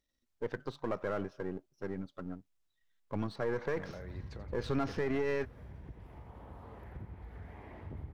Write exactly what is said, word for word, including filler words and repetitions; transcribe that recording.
Efectos colaterales sería, sería en español. Common Side Effects. Es una serie